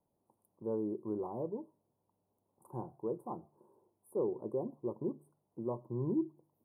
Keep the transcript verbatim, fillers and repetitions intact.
very reliable. Ah, great fun. So again, Locknewt, Locknewt